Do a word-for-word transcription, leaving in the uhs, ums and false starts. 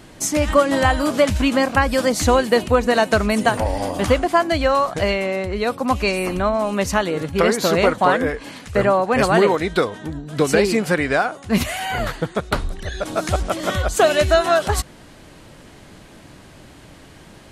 Con la luz del primer rayo de sol después de la tormenta. Oh. Me estoy empezando yo, eh, yo como que no me sale decir Estoy esto, ¿eh, Juan? Eh, Pero bueno, es vale. Es muy bonito. Donde sí. hay sinceridad. Sobre todo...